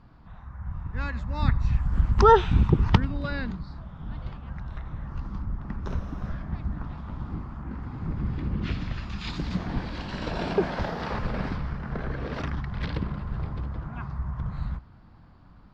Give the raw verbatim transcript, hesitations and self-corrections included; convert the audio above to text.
Yeah, just watch. What? Through the lens.